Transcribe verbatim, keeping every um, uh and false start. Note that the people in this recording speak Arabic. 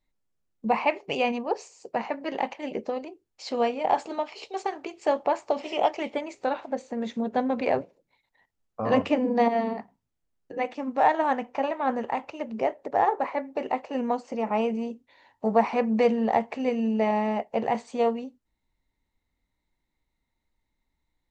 باحب يعني بُص، باحب الأكل الإيطالي شوية، أصل ما فيش مثلًا بيتزا وباستا وفي أكل تاني الصراحة بس مش مهتمة بيه أوي، آه. لكن لكن بقى لو هنتكلم عن الأكل بجد بقى، باحب الأكل المصري عادي، وباحب الأكل ال الآسيوي.